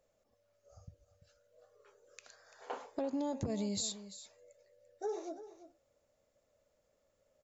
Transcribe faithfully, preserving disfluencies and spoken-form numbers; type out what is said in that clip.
родной париж